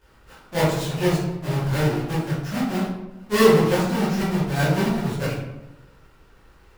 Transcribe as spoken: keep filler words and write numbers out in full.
Or to suggest a very different treatment, or just a treatment badly to the special.